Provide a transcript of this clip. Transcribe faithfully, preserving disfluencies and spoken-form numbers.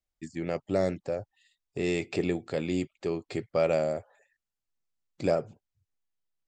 de una planta, eh, que el eucalipto, que para la